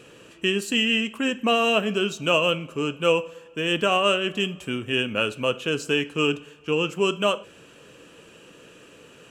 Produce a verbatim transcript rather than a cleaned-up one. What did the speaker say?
His secret mind as none could know. They dived into him as much as they could. George would not